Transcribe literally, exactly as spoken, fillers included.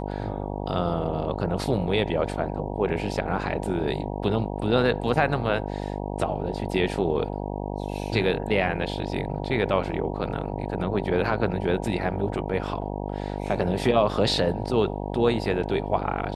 呃，可能父母也比较传统，或者是想让孩子不能不能不太那么早的去接触这个恋爱的事情，这个倒是有可能，你可能会觉得他可能觉得自己还没有准备好，他可能需要和神做多一些的对话啊